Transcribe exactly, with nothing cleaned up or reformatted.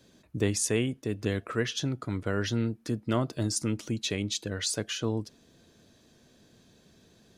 They say that their Christian conversion did not instantly change their sexual